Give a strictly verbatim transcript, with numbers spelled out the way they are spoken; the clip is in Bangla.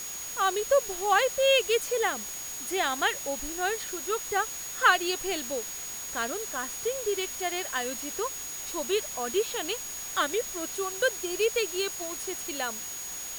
আমি তো ভয় পেয়ে গেছিলাম যে আমার অভিনয়ের সুযোগটা হারিয়ে ফেলবো, কারণ কাস্টিং ডিরেক্টরের আয়োজিত ছবির অডিশনে আমি প্রচণ্ড দেরিতে গিয়ে পৌঁছেছিলাম।